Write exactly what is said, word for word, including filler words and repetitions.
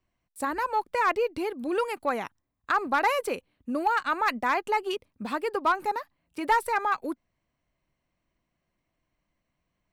ᱥᱟᱱᱟᱢ ᱚᱠᱛᱮ ᱟᱹᱰᱤ ᱰᱷᱮᱨ ᱵᱩᱞᱩᱝᱼᱮ ᱠᱚᱭᱟ ! ᱟᱢ ᱵᱟᱰᱟᱭᱟ ᱡᱮ ᱱᱚᱶᱟ ᱟᱢᱟᱜ ᱰᱟᱭᱮᱴ ᱞᱟᱹᱜᱤᱫ ᱵᱷᱟᱜᱮ ᱫᱚ ᱵᱟᱝ ᱠᱟᱱᱟ ᱪᱮᱫᱟᱜ ᱥᱮ ᱟᱢᱟᱜ